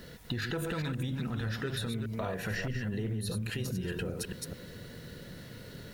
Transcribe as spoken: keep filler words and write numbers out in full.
Die Stiftungen bieten Unterstützung bei verschiedenen Lebens- und Krisensituationen.